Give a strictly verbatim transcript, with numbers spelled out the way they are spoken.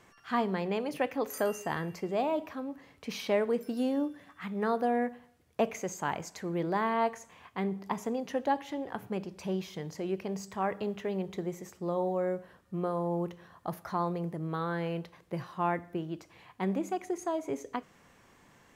Hi, my name is Raquel Sosa, and today I come to share with you another exercise to relax and as an introduction of meditation, so you can start entering into this slower mode of calming the mind, the heartbeat. And this exercise is